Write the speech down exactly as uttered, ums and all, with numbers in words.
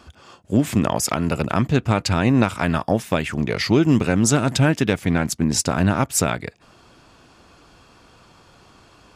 Rufen aus anderen Ampelparteien nach einer Aufweichung der Schuldenbremse erteilte der Finanzminister eine Absage.